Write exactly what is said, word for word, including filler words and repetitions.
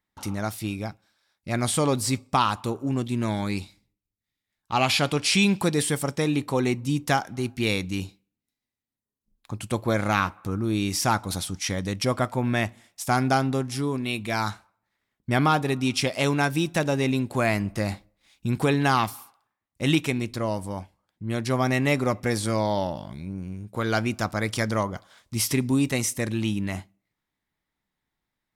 nella figa e hanno solo zippato uno di noi. Ha lasciato cinque dei suoi fratelli con le dita dei piedi. Con tutto quel rap, lui sa cosa succede, gioca con me, sta andando giù, nigga. Mia madre dice, è una vita da delinquente. In quel N A F, è lì che mi trovo. Il mio giovane negro ha preso in quella vita parecchia droga, distribuita in sterline.